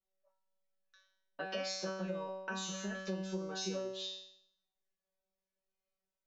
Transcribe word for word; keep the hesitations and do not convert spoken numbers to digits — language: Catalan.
Aquesta, però, ha sofert transformacions.